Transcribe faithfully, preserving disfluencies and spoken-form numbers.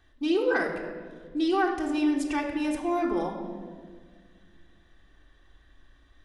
New York! New York doesn't even strike me as horrible.